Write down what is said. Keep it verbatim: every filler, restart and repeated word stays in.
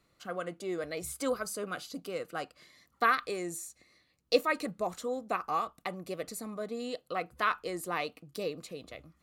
I want to do, and I still have so much to give. Like, that is, if I could bottle that up and give it to somebody, like, that is, like, game changing.